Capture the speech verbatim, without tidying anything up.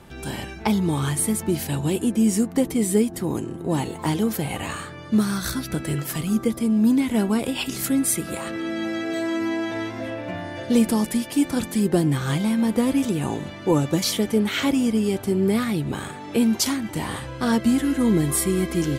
المعزز بفوائد زبدة الزيتون والألوفيرا مع خلطة فريدة من الروائح الفرنسية لتعطيك ترطيباً على مدار اليوم وبشرة حريرية ناعمة. إنشانتا، عبير الرومانسية